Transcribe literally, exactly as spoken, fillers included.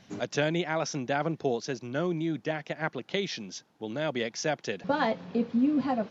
Attorney Alison Davenport says no new DACA applications will now be accepted. But if you had a